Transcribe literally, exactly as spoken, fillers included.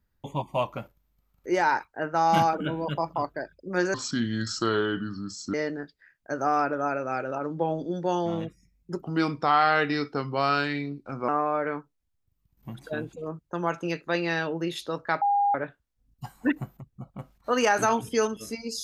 Fofoca. Yeah, adoro uma boa fofoca. Mas as Sim, séries e sim. cenas, adoro, adoro, adoro, adoro. Um bom, um bom Nice. Documentário também. Adoro. adoro. Ok. Portanto, tão mortinha que venha o lixo todo cá para fora. Aliás, há um filme fixe